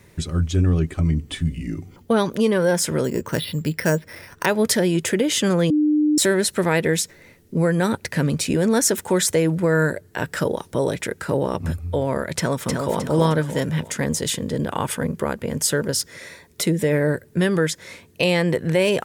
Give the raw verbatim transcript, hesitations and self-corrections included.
are generally coming to you? Well, you know, that's a really good question, because I will tell you, traditionally, service providers were not coming to you, unless, of course, they were a co-op, electric co-op, mm-hmm. or a telephone, telephone co-op. co-op. A lot of them have transitioned into offering broadband service to their members, and they